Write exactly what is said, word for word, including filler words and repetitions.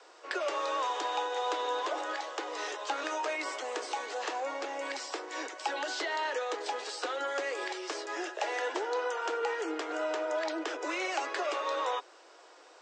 Go through the wastelands, through the highways, till my shadow turns to sun rays, and on and on we'll go.